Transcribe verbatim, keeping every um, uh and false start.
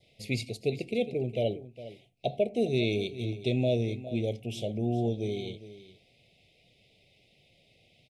físicas, pero te quería preguntar algo. Aparte del tema de cuidar tu salud, de